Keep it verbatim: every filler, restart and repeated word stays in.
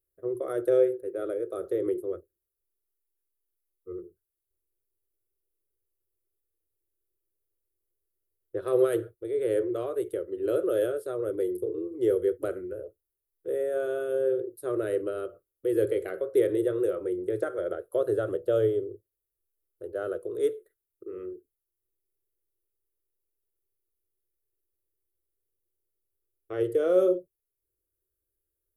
không có ai chơi, thành ra là cái toàn chơi mình không à. Ừ. Thì không anh, mấy cái game đó thì kiểu mình lớn rồi á, sau này mình cũng nhiều việc bận nữa. Thế, ờ, sau này mà bây giờ kể cả có tiền đi chăng nữa mình chưa chắc là đã có thời gian mà chơi, thành ra là cũng ít. Ừ. Hay chứ.